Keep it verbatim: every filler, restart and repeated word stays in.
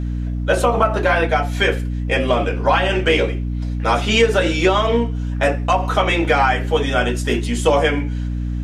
Let's talk about the guy that got fifth in London, Ryan Bailey. Now, he is a young and upcoming guy for the United States. You saw him